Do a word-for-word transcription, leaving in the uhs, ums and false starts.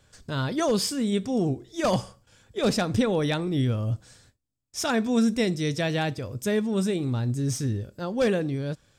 那又是一部又又想骗我养女儿。上一部是电劫加加九，这一部是隐瞒之事。那为了女儿，